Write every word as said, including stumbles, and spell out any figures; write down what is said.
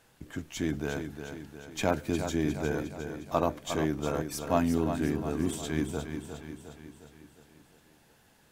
Kürtçeyi de, Çerkezceyi de, Arapçayı da, İspanyolcayı da, Rusçayı da.